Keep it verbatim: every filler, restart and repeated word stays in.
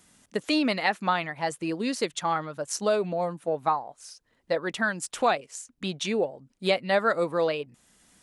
The theme in F minor has the elusive charm of a slow, mournful valse that returns twice, bejeweled, yet never overlaid.